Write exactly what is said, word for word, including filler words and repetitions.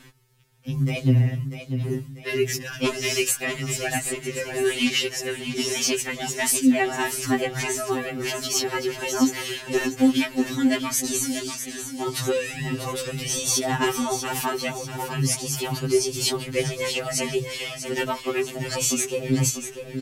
L'expérience de la cette signal va être présent aujourd'hui sur Radio Présence pour bien comprendre d'abord ce qui se vit entre, entre deux éditions avant, afin de bien comprendre ce qui se vit entre deux éditions du pèlerinage de Rosalie. Il faut d'abord qu'on précise qu'elle est précise.